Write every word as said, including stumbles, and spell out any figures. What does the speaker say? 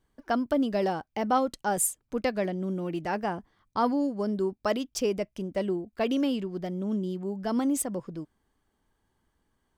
ಕಂಪನಿಗಳ about us ಪುಟಗಳನ್ನು ನೋಡಿದಾಗ ಅವು ಒಂದು ಪರಿಚ್ಛೇದಕ್ಕಿಂತಲೂ ಕಡಿಮೆಯಿರುವುದನ್ನು ನೀವು ಗಮನಿಸಬಹುದು.